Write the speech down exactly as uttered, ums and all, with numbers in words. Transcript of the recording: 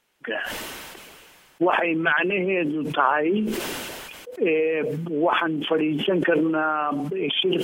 waxay macnaheedu tahay waxaan fadhiisan karnaa shir